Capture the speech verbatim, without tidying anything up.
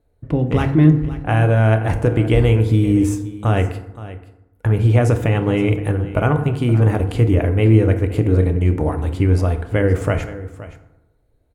Paul Blackman. At uh, at the beginning, he's like, I mean, he has a family, and but I don't think he even had a kid yet, or maybe like the kid was like a newborn. Like he was like very fresh, very fresh,